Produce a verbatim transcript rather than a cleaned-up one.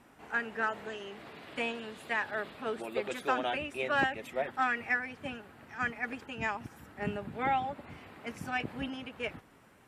ungodly things that are posted well, just on Facebook, in, right. on everything, on everything else in the world. It's like we need to get